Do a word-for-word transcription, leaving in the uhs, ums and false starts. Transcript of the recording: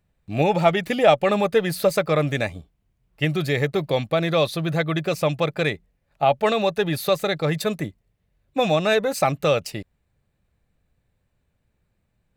ମୁଁ ଭାବିଥିଲି ଆପଣ ମୋତେ ବିଶ୍ୱାସ କରନ୍ତି ନାହିଁ, କିନ୍ତୁ ଯେହେତୁ କମ୍ପାନୀର ଅସୁବିଧାଗୁଡ଼ିକ ସମ୍ପର୍କରେ ଆପଣ ମୋତେ ବିଶ୍ୱାସରେ କହିଛନ୍ତି, ମୋ ମନ ଏବେ ଶାନ୍ତ ଅଛି।